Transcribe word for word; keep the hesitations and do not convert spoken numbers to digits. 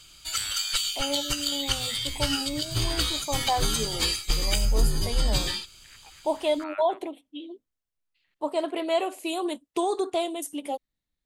É, ficou muito fantasioso, não gostei não. Porque no outro filme, porque no primeiro filme tudo tem uma explicação.